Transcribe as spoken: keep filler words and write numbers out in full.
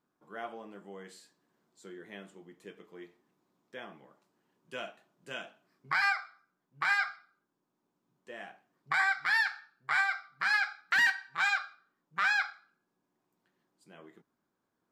gravel in their voice, so your hands will be typically down more. Dut, dut. Dat. So now we can